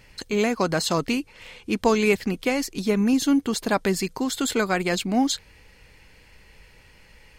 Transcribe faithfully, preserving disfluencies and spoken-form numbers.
λέγοντας ότι οι πολυεθνικές γεμίζουν τους τραπεζικούς τους λογαριασμούς